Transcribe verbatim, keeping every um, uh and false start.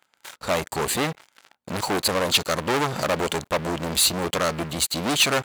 High Coffee находится в Ранчо Кордова, работает по будням с семи утра до десяти вечера.